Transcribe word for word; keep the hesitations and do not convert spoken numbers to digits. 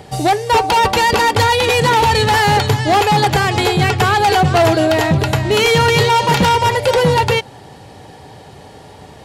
ஒன்ன பார்க்க நான் தாயி தான் வருவேன் உன் மேல தாண்டி என் காதல போடுவேன் நீயும் இல்லாம